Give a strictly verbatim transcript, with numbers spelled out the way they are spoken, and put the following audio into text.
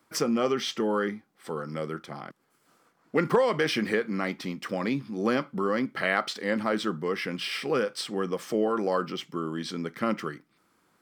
That's another story for another time. When Prohibition hit in nineteen twenty, Lemp Brewing, Pabst, Anheuser-Busch, and Schlitz were the four largest breweries in the country.